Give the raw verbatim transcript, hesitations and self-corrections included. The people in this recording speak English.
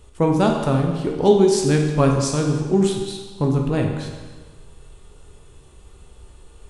From that time, he always slept by the side of Ursus on the planks.